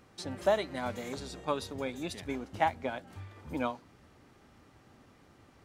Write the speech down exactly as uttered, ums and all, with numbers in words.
synthetic nowadays as opposed to the way it used yeah. to be with cat gut, you know,